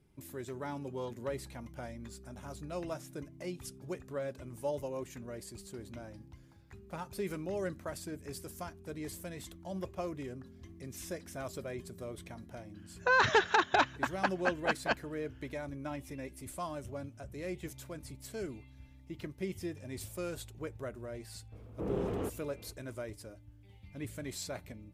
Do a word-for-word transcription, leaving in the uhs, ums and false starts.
for his around the world race campaigns and has no less than eight Whitbread and Volvo Ocean races to his name. Perhaps even more impressive is the fact that he has finished on the podium in six out of eight of those campaigns. His round the world racing career began in nineteen eighty-five when, at the age of twenty-two, he competed in his first Whitbread race aboard Phillips Innovator, and he finished second.